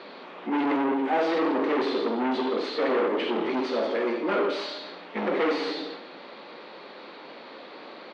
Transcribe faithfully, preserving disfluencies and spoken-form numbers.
Meaning, as in the case of the musical scale, which repeats after eight notes, in the case